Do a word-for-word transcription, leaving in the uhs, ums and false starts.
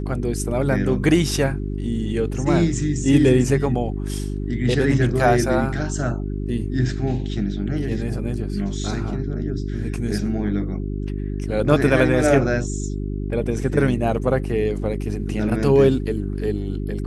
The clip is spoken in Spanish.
cuando están hablando Pero, Grisha y otro man, sí, sí, y le sí, dice sí. como, Y Grisha le eres de dice mi algo de, de mi casa, casa. sí, Y es como, ¿quiénes son ellos? Y es ¿quiénes son como, ellos? no sé Ajá, quiénes son ellos. no sé quiénes Es son. muy loco. Claro, no, No te sé, la ese anime tienes la que, verdad es te la tienes que sí, terminar para que, para que se entienda todo totalmente. el, el, el, el